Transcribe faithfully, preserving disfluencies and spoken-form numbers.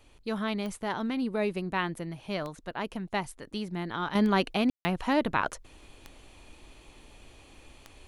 Your Highness, there are many roving bands in the hills, but I confess that these men are unlike any I have heard about.